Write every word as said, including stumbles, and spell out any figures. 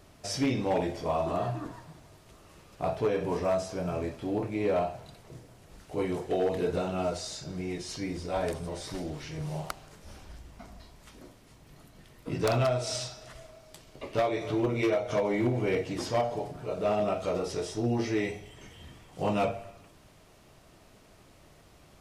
svim molitvama, a to je božanstvena liturgija koju ovdje danas mi svi zajedno služimo. I danas ta liturgija, kao i uvek i svakog dana kada se služi, ona